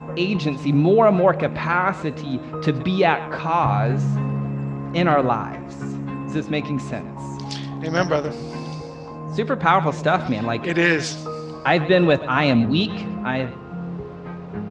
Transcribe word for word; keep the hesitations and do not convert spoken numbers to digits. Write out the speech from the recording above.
agency, more and more capacity to be at cause in our lives. Is this making sense? Amen, brother. Super powerful stuff, man. Like, it is. I've been with I am weak. I've